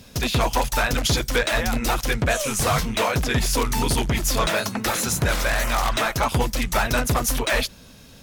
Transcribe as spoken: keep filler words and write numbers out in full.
dich auch auf deinem Shit beenden. Nach dem Battle sagen Leute, ich soll nur so Beats verwenden. Das ist der Banger am Mic, ach und die Wein, fandst du echt